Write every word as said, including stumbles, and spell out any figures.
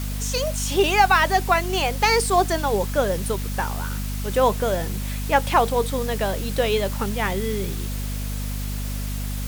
新奇了吧这个观念？但是说真的，我个人做不到啦。我觉得我个人要跳脱出那个一对一的框架，还是